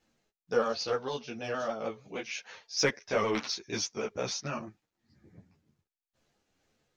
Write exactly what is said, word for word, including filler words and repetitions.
There are several genera of which Scytodes is the best known.